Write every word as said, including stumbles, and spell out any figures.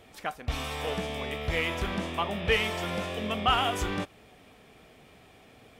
Het gaat hem niet om mooie kreten, maar om weten, om de mazen.